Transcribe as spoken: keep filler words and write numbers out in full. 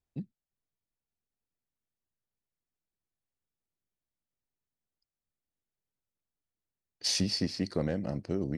Si, si, si, quand même, un peu, oui.